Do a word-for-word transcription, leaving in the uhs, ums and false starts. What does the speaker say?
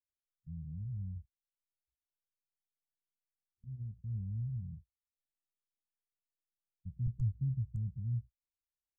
É verdade. Pô, qual é, mano? Aquele perfil que sai, tá vendo?